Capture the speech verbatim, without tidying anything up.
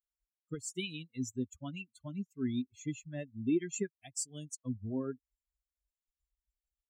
Christine is the twenty twenty-three SHSMD Leadership Excellence Award